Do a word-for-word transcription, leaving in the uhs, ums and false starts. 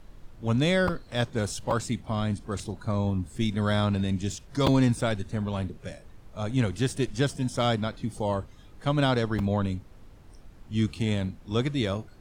when they're at the Sparsea Pines, Bristol Cone, feeding around, and then just going inside the timberline to bed, uh, you know, just it, just inside, not too far, coming out every morning, you can look at the elk,